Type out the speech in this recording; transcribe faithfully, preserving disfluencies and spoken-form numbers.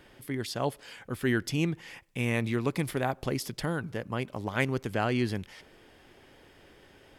for yourself or for your team, and you're looking for that place to turn that might align with the values and